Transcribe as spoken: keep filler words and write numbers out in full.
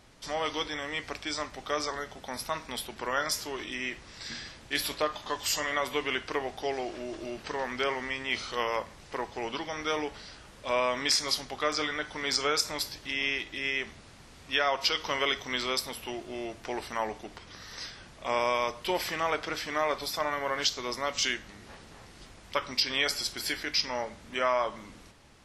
Ove godine mi Partizan pokazali neku konstantnost u prvenstvu i isto tako kako su oni nas dobili prvo kolo u, u prvom delu, mi njih prvo kolo u drugom delu. Mislim da smo pokazali neku neizvesnost i, i ja očekujem veliku neizvesnost u, u polufinalu kupa. To finale, prefinale, to stvarno ne mora ništa da znači. Takmičenje jeste specifično. Ja